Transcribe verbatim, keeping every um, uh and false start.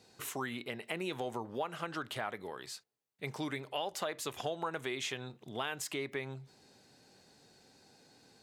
free in any of over one hundred categories, including all types of home renovation, landscaping,